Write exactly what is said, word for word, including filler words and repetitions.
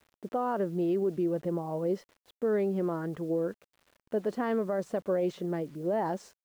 The thought of me would be with him always, spurring him on to work, that the time of our separation might be less,